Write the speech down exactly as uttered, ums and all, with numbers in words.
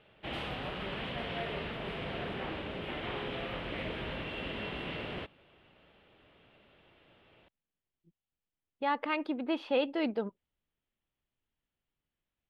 Ya kanki bir de şey duydum.